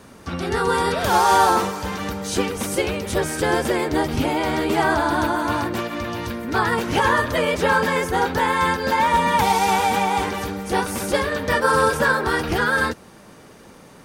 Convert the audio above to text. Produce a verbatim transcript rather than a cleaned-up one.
And I went home, chasing trusters in the canyon. My cathedral is the Badlands, dust and devils on my conscience.